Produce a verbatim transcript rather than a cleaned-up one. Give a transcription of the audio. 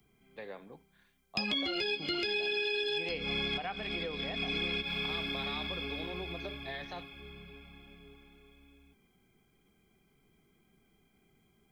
हम लोग और गिरे बराबर गिरे हो गया ना। हाँ बराबर दोनों लोग मतलब ऐसा